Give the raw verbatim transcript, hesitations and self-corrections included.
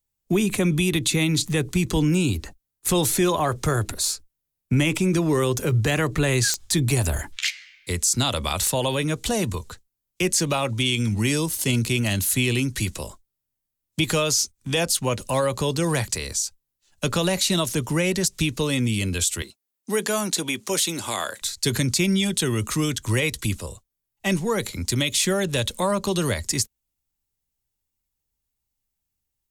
We can be the change that people need, fulfill our purpose, making the world a better place together. It's not about following a playbook. It's about being real thinking and feeling people. Because that's what Oracle Direct is. A collection of the greatest people in the industry. We're going to be pushing hard to continue to recruit great people and working to make sure that Oracle Direct is